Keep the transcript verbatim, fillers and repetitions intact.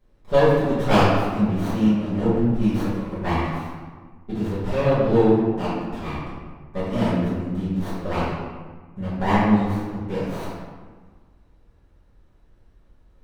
Close to the top can be seen an open piece of the box. It is a pale blue at the top that ends in deep black in a bottomless abyss.